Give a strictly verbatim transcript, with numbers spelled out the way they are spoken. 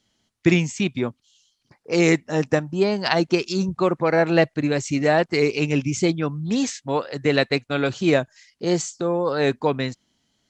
principio. Eh, también hay que incorporar la privacidad eh, en el diseño mismo de la tecnología. Esto eh, comenzó